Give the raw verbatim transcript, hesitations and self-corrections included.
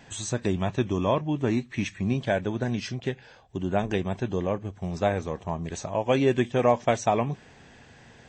خصوص قیمت دلار بود و یک پیش بینی کرده بودن ایشون که حدوداً قیمت دلار به پانزده هزار تومان میرسه. آقای دکتر راغفر سلام.